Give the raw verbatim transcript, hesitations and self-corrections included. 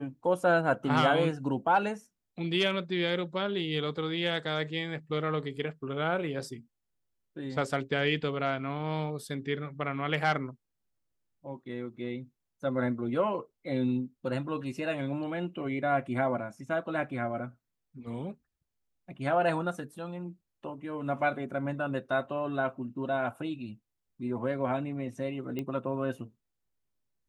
cosas, Ah, un, actividades grupales. un día una actividad grupal y el otro día cada quien explora lo que quiere explorar y así. O sea, Sí, salteadito para no sentirnos, para no alejarnos. ok, ok. O sea, por ejemplo, yo, en, por ejemplo, quisiera en algún momento ir a Akihabara. ¿Sí sabes cuál es Akihabara? No, Akihabara es una sección en Tokio, una parte literalmente donde está toda la cultura friki, videojuegos, anime, series, películas, todo eso.